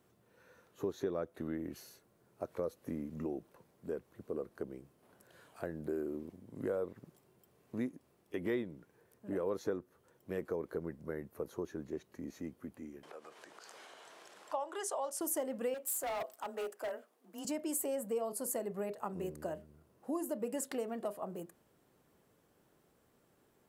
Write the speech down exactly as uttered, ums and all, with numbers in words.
social activists across the globe. There people are coming, and uh, we are, we again, we ourselves make our commitment for social justice, equity and other things. Congress also celebrates uh, Ambedkar. B J P says they also celebrate Ambedkar. Mm. Who is the biggest claimant of Ambedkar?